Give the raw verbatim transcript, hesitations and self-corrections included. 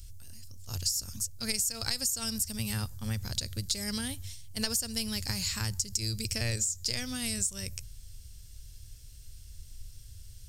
I have a lot of songs. Okay, so I have a song that's coming out on my project with Jeremiah, and that was something like I had to do because Jeremiah is like